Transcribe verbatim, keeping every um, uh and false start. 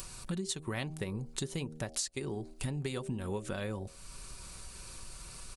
It is a grand thing to think that skill can be of no avail.